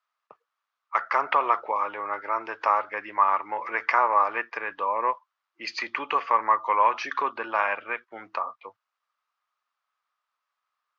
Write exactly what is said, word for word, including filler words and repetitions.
accanto alla quale una grande targa di marmo recava a lettere d'oro Istituto Farmacologico della R.